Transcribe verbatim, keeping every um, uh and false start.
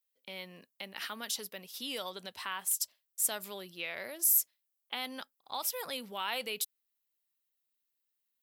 in and how much has been healed in the past several years, and ultimately why they